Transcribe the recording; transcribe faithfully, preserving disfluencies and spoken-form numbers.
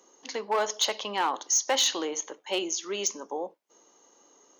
Worth checking out, especially if the pay is reasonable.